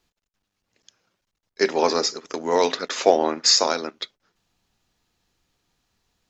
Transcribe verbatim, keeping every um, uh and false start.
It was as if the world had fallen silent.